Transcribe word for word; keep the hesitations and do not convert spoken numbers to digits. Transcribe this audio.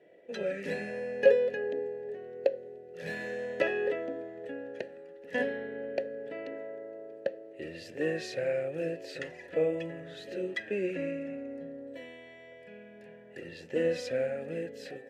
Is this how it's supposed to be? Is this how it's supposed to be?